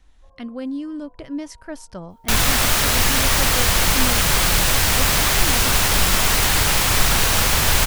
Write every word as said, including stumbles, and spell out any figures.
And when you looked at Miss Crystal and